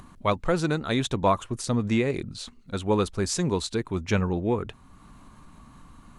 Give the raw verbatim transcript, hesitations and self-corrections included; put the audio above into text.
While president, I used to box with some of the aides, as well as play single stick with General Wood.